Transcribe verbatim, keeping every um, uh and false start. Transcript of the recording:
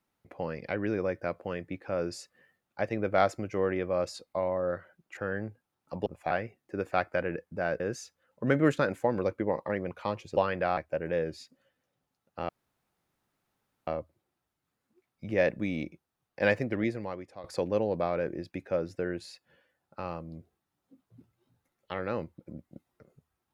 point. I really like that point because I think the vast majority of us are turn amplify to the fact that it that is, or maybe we're just not informed, or like people aren't even conscious of the blind eye that it is. Uh, uh, yet we, and I think the reason why we talk so little about it is because there's, um, I don't know,